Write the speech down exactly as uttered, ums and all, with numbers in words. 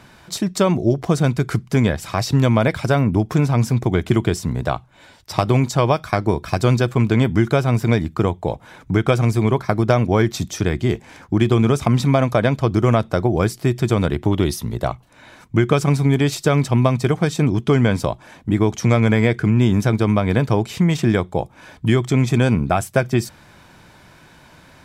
칠 점 오 퍼센트 급등해 사십 년 만에 가장 높은 상승폭을 기록했습니다. 자동차와 가구, 가전제품 등의 물가 상승을 이끌었고 물가 상승으로 가구당 월 지출액이 우리 돈으로 삼십만 원가량 더 늘어났다고 월스트리트저널이 보도했습니다. 물가 상승률이 시장 전망치를 훨씬 웃돌면서 미국 중앙은행의 금리 인상 전망에는 더욱 힘이 실렸고 뉴욕 증시는 나스닥 지수